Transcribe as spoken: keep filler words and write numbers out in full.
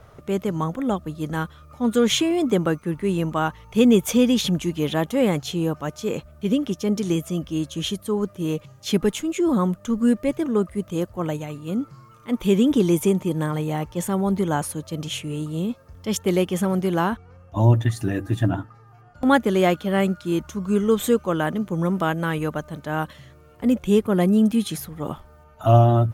Pete Mangpo Lokbayina, Konzor Sheyun Demba Gyurgyu Yimba, Tene Tseri Shimjugi Rajoyan Chiyo Bache, Tirinki Chanti Lezingi, Jishi Tsowote, Chiba Chunju Ham, Tugu Pete Lokyu Te Kolayayin, and Tirinki Lezenti Nalaya, Kesamondula So Chanti Shueyin, Tashtele Kesamondula, Oh, Tashtele Tuchana. Umatele Keranki, Tugu Lopso Kola, Pumramba Na Yobatanta, and it take Kola Ning Duji Suro. Ah,